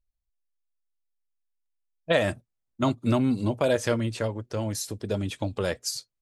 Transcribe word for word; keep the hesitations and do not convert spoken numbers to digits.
É, não, não, não parece realmente algo tão estupidamente complexo.